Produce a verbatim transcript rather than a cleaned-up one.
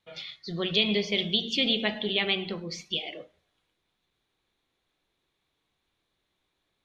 svolgendo servizio di pattugliamento costiero.